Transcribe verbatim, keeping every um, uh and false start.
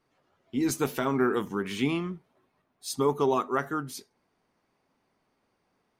He is the founder of Regime, Smoke-A-Lot Records,